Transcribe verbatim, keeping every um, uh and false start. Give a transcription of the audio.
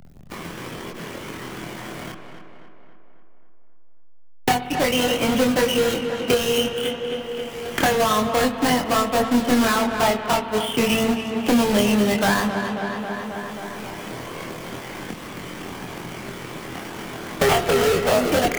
Engine thirty-eight, stage for law enforcement. Law enforcement's en route by possible shooting from a lane in the grass.